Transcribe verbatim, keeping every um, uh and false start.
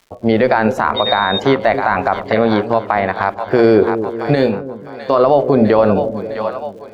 มีด้วยกันสามประการที่แตกต่างกับเทคโนโลยีทั่วไปนะครับคือหนึ่งตัวระบบหุ่นยนต์